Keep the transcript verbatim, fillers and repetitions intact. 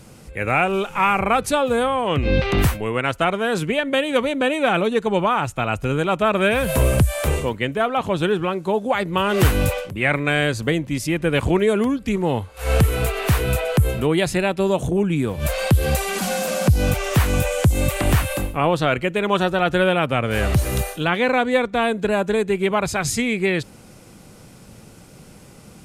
¿Qué tal? Arratsaldeon. Muy buenas tardes, bienvenido, bienvenida al Oye Cómo Va hasta las tres de la tarde. ¿Con quién te habla? José Luis Blanco Whiteman. Viernes veintisiete de junio, el último. Luego ya será todo julio. Vamos a ver, ¿qué tenemos hasta las tres de la tarde? La guerra abierta entre Athletic y Barça sigue.